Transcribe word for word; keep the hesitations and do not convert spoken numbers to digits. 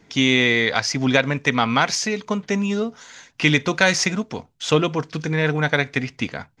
que, así vulgarmente, mamarse el contenido que le toca a ese grupo, solo por tú tener alguna característica.